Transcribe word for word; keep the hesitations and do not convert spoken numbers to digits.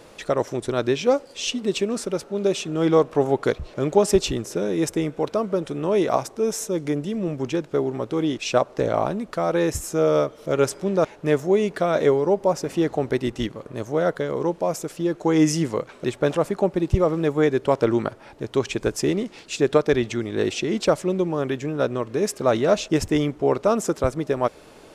și care au funcționat deja și, de ce nu, să răspundă și noilor provocări. În consecință, este important pentru noi astăzi să gândim un buget pe următorii șapte ani care să răspundă nevoii ca Europa să fie competitivă, nevoia ca Europa să fie coezivă. Deci pentru a fi competitivă avem nevoie de toată lumea, de toți cetățenii și de toate regiunile. Și aici, aflându-mă în regiunile de nord-est, la Iași, este important să transmitem